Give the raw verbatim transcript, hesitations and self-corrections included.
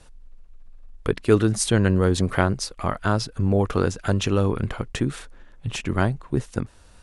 But Guildenstern and Rosencrantz are as immortal as Angelo and Tartuffe, and should rank with them.